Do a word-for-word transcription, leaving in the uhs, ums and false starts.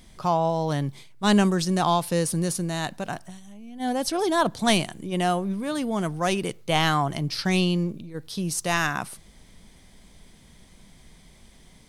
call and my number's in the office and this and that. But, I, you know, that's really not a plan. You know, you really want to write it down and train your key staff.